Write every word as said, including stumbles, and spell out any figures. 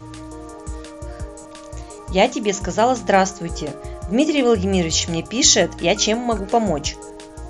Я тебе сказала здравствуйте. Дмитрий Владимирович мне пишет, я чем могу помочь?